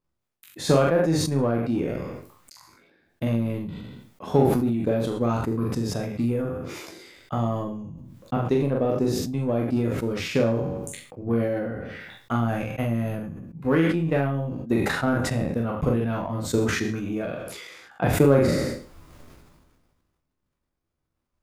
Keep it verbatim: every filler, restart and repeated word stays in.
So I got this new idea, and hopefully you guys are rocking with this idea. Um, I'm thinking about this new idea for a show where I am breaking down the content that I'm putting out on social media. I feel like